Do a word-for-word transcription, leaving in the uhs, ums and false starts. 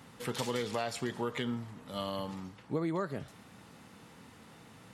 For a couple of days last week working. Um, Where were you working?